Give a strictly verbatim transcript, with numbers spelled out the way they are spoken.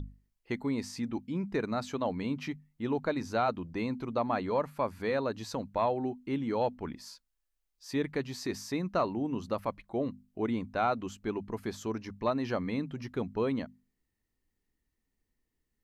reconhecido internacionalmente e localizado dentro da maior favela de São Paulo, Heliópolis. Cerca de sessenta alunos da Fapcom, orientados pelo professor de planejamento de campanha